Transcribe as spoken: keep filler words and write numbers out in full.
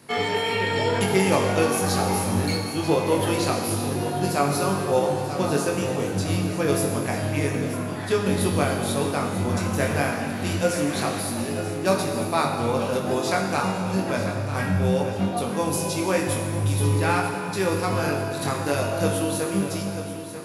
一天有二十四小时，如果多出一小时，日常生活或者生命轨迹会有什么改变？就美术馆首档国际展览第二十五小时，邀请了法国、德国、香港、日本、韩国，总共十七位艺术家，借由他们日常的特殊生命经